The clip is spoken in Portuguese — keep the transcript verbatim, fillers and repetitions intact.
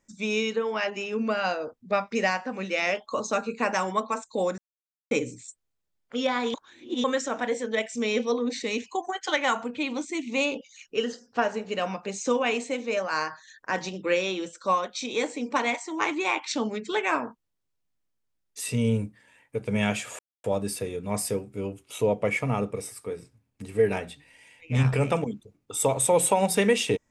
viram ali uma, uma pirata mulher, co- só que cada uma com as cores vezes. E aí e começou a aparecer do X-Men Evolution e ficou muito legal, porque aí você vê, eles fazem virar uma pessoa, aí você vê lá a Jean Grey, o Scott, e assim, parece um live action, muito legal. Sim, eu também acho foda isso aí. Nossa, eu, eu sou apaixonado por essas coisas, de verdade. Me Legal, encanta muito. Eu Só, só, só não sei mexer.